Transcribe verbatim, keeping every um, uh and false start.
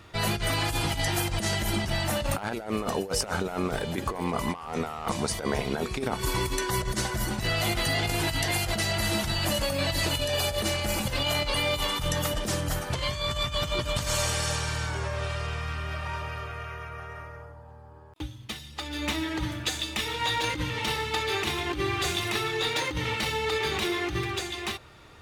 أهلا وسهلا بكم معنا مستمعينا الكرام.